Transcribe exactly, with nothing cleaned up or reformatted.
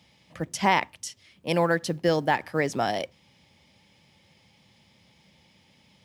protect in order to build that charisma.